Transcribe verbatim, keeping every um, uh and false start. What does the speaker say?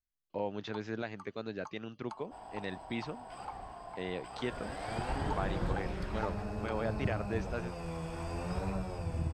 O muchas veces la gente cuando ya tiene un truco en el piso, eh, quieto, van y cogen, bueno, me voy a tirar de esta